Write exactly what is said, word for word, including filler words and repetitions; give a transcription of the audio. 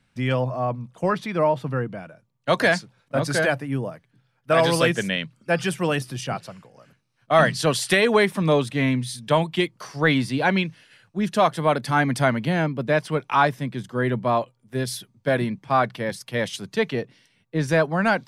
deal. Um, Corsi, they're also very bad at. Okay. That's, that's okay. a stat that you like. That I just relates, like the name. That just relates to shots on goal. All right, so stay away from those games. Don't get crazy. I mean, we've talked about it time and time again, but that's what I think is great about this betting podcast, Cash the Ticket, is that we're not